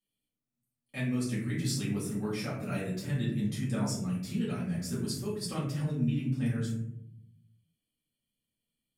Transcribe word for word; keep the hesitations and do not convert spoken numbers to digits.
And most egregiously was the workshop that I had attended in two thousand nineteen at IMEX that was focused on telling meeting planners